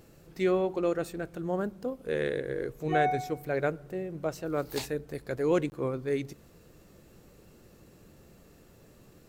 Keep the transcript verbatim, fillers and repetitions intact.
Dio colaboración hasta el momento. Eh, fue una detención flagrante en base a los antecedentes categóricos de